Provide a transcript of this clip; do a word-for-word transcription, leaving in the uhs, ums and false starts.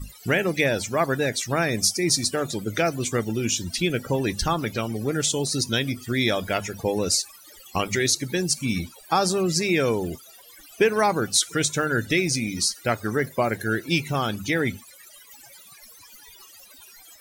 Randall Gaz, Robert X, Ryan, Stacy Startzel, The Godless Revolution, Tina Coley, Tom McDonald, Winter Solstice ninety-three, Algatra Colas, Andre Skabinski, Azozio, Ben Roberts, Chris Turner, Daisies, Doctor Rick Boddicker, Econ, Gary